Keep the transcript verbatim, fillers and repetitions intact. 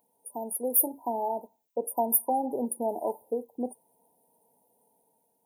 translucent pad, it transformed into an opaque material.